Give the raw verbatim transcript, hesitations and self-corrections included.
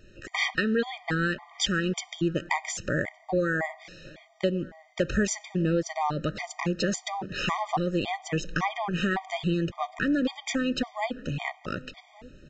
I'm really not trying to be the expert or the, the person who knows it all, because I just don't have all the answers. I don't have the handbook. I'm not even trying to write the handbook.